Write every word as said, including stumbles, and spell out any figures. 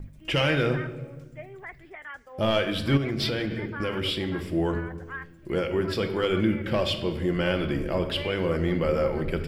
China uh, is doing something never seen before. It's like we're at a new cusp of humanity. I'll explain what I mean by that when we get to